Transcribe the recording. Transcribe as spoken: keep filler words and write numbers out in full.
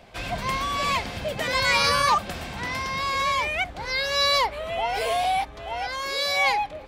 พี่เป็นอะไรลูก